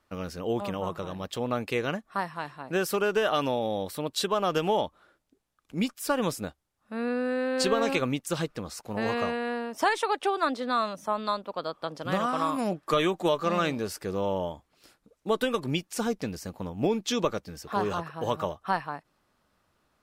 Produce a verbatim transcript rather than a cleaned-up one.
だからですね、大きなお墓が、まあ、長男系がね。はいはいはい。で、それで、あの、その千花でも、みっつありますね。へー。千花家がみっつ入ってます、このお墓。へー。最初が長男、次男、三男とかだったんじゃないのかな。なのかよくわからないんですけど、うん、まあ、とにかくみっつ入ってるんですね。この門中墓って言うんですよ、こういうお墓は。はいはい。